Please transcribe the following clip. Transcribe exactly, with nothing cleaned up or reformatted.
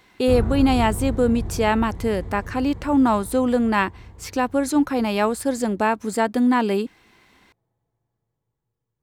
ए बैनाया जेबो मिथिया माथो दाखालि थावनाव जौ लोंना सिख्लाफोर जंखायनायाव सोरजोंबा बुजादों नालै.